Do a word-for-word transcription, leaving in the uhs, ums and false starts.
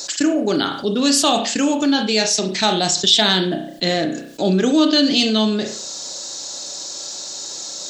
sakfrågorna. Och då är sakfrågorna det som kallas för kärnområden eh, inom